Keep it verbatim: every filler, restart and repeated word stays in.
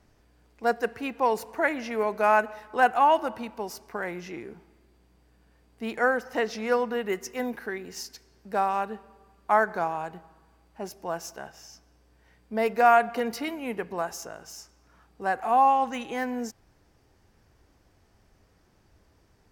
Let the peoples praise you, O God. Let all the peoples praise you. The earth has yielded its increase. God, our God, has blessed us. May God continue to bless us. Let all the ends